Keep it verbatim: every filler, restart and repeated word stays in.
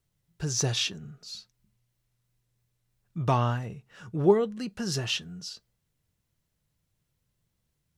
possessions. Buy worldly possessions.